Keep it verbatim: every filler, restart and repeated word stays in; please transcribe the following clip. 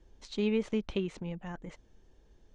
Mischievously teased me about this.